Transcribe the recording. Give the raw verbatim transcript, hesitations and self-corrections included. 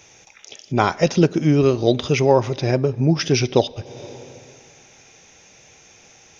Na ettelijke uren rondgezworven te hebben, moesten ze toch